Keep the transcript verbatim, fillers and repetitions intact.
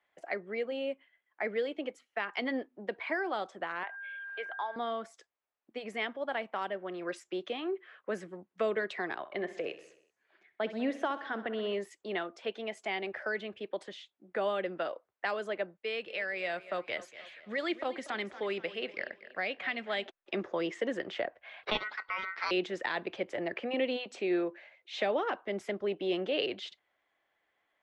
I really, I really think it's fat. And then the parallel to that is almost the example that I thought of when you were speaking was voter turnout in the States. Like you saw companies, you know, taking a stand, encouraging people to sh- go out and vote. That was like a big area of focus, really focused on employee behavior, right? Kind of like employee citizenship. And engage as advocates in their community to show up and simply be engaged.